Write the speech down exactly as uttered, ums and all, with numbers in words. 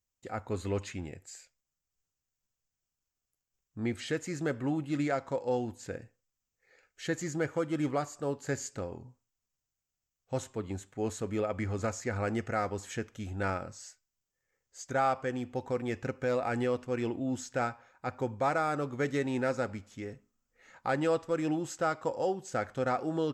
ako zločinec. My všetci sme blúdili ako ovce. Všetci sme chodili vlastnou cestou. Hospodin spôsobil, aby ho zasiahla neprávosť všetkých nás. Strápený pokorne trpel a neotvoril ústa ako baránok vedený na zabitie. A neotvoril ústa ako ovca, ktorá umlčala